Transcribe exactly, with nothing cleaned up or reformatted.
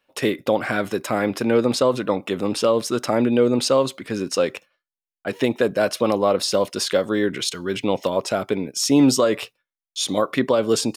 take don't have the time to know themselves or don't give themselves the time to know themselves, because it's like, I think that that's when a lot of self-discovery or just original thoughts happen. It seems like smart people I've listened